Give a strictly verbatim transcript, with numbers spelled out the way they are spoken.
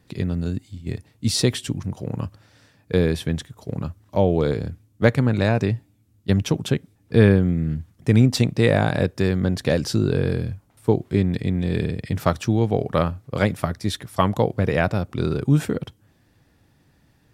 ender ned i, i seks tusind kroner, øh, svenske kroner. Og øh, hvad kan man lære af det? Jamen to ting. Øh, den ene ting, det er, at øh, man skal altid øh, få en, en, øh, en faktura, hvor der rent faktisk fremgår, hvad det er, der er blevet udført.